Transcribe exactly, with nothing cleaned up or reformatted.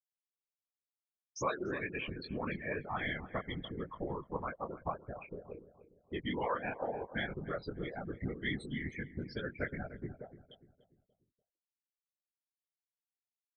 Slightly late edition this morning as I am prepping to record for my other podcast shortly. If you are at all a fan of aggressively average movies, you should consider checking out a good guide.